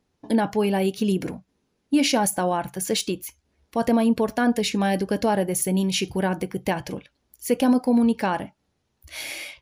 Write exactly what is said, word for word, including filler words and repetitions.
înapoi la echilibru. E și asta o artă, să știți. Poate mai importantă și mai aducătoare de senin și curat decât teatrul. Se cheamă comunicare.